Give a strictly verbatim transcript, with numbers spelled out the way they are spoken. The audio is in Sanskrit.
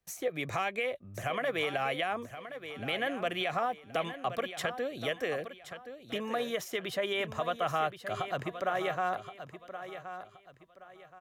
तस्य विभागे भ्रमणवेलायां मेनन्वर्यः तम् अपृच्छत् यत् तिम्मय्यस्य विषये भवतः कः अभिप्रायः?